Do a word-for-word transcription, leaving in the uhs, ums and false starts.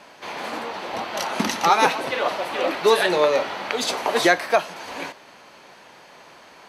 あら、どうすんのこれ。逆か。